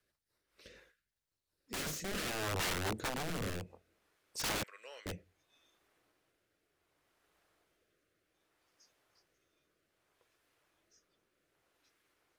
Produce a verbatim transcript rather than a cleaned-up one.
Esse eu nunca vi, não. Você lembra o nome?